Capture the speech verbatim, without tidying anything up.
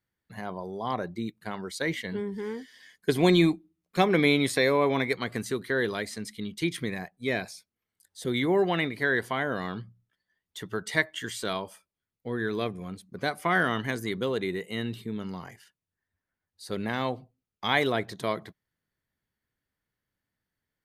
have a lot of deep conversation. Because mm-hmm. when you come to me and you say, oh, I want to get my concealed carry license, can you teach me that? Yes. So you're wanting to carry a firearm to protect yourself or your loved ones, but that firearm has the ability to end human life. So now I like to talk to